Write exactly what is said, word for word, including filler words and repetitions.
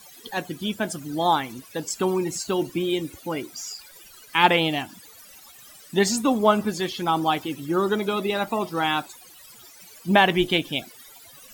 at the defensive line that's going to still be in place at A and M. This is the one position I'm like, if you're going to go to the N F L draft, Madubuike can't.